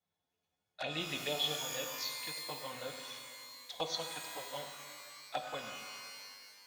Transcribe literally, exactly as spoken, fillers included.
Allée des Bergeronnettes, quatre-vingt-neuf, trois cent quatre-vingts à Poigny